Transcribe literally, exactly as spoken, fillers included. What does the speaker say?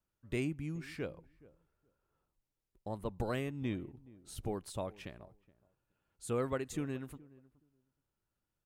debut show on the brand new Sports Talk channel. So everybody tune in from